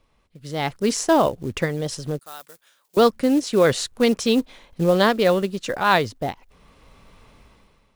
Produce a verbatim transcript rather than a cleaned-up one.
"Exactly so," returned Missus Micawber. "Wilkins, you are squinting, and will not be able to get your eyes back."